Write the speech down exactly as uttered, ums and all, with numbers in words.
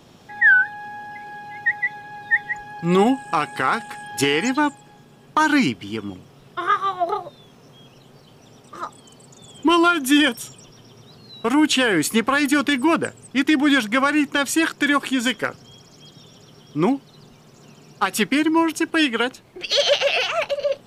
Ну, а как? Дерево по-рыбьему. Молодец! Ручаюсь, не пройдет и года, и ты будешь говорить на всех трех языках. Ну, а теперь можете поиграть.